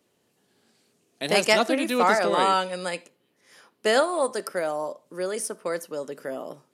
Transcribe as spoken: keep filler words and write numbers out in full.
It they has get nothing to do with the story. Along and like Bill the Krill really supports Will the Krill.